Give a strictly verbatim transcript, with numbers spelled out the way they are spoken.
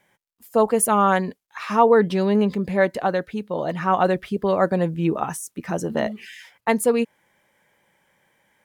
focus on how we're doing and compare it to other people and how other people are going to view us because of it. Mm-hmm. And so we